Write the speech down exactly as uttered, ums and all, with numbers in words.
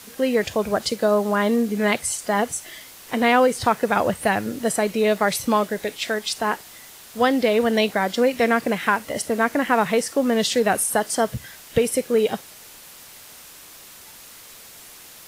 You're told what to go and when, the next steps. And I always talk about with them this idea of our small group at church, that one day when they graduate, they're not going to have this. They're not going to have a high school ministry that sets up basically a